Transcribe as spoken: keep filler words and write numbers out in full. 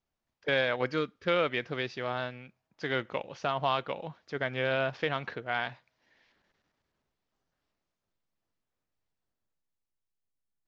对，我就特别特别喜欢这个狗，三花狗，就感觉非常可爱。